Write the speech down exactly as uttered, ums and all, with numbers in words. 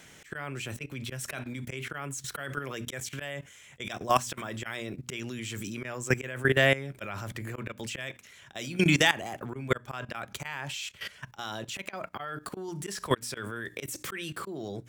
Patreon, which I think we just got a new Patreon subscriber like yesterday. It got lost in my giant deluge of emails I get every day, but I'll have to go double check. Uh, you can do that at roomwarepod dot cash. Uh, check out our cool Discord server. It's pretty cool.